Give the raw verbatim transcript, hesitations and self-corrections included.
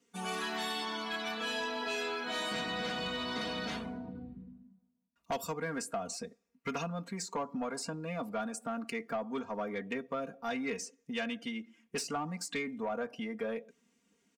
अब खबरें विस्तार से। प्रधानमंत्री स्कॉट मॉरिसन ने अफगानिस्तान के काबुल हवाई अड्डे पर आई एस यानी कि इस्लामिक स्टेट द्वारा किए गए